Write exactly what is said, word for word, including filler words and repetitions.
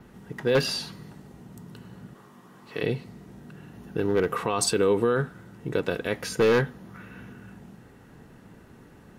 like this. Okay, and then we're going to cross it over. You got that X there.